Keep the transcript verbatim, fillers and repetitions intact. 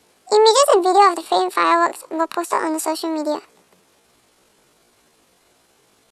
Images and video of the famed fireworks were posted on the social media.